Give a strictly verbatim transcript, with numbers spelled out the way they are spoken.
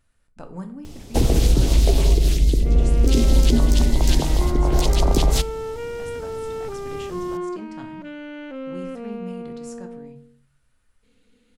But when we could read